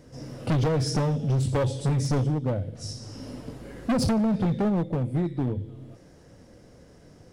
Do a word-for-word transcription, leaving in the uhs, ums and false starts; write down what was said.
que já estão dispostos em seus lugares. Nesse momento, então, eu convido